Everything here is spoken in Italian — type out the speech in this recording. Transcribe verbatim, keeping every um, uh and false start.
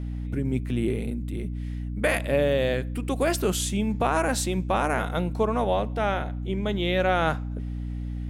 primi clienti. Beh, eh, tutto questo si impara, si impara ancora una volta in maniera